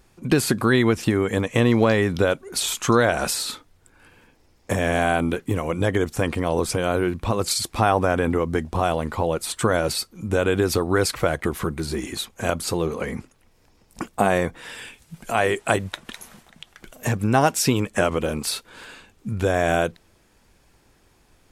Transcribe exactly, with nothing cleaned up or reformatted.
disagree with you in any way that stress and, you know, negative thinking, all those things, let's just pile that into a big pile and call it stress, that it is a risk factor for disease. Absolutely. I, I, I have not seen evidence that